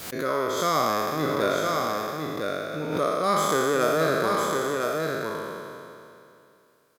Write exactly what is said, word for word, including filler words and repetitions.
eikä ole saaneet mitään, mitään. Mutta laske vielä verran, laske vielä verran.